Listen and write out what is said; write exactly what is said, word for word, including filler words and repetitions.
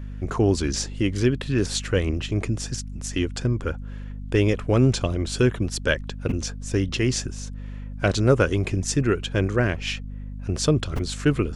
causes, he exhibited a strange inconsistency of temper, being at one time circumspect and sagacious, at another inconsiderate and rash, and sometimes frivolous.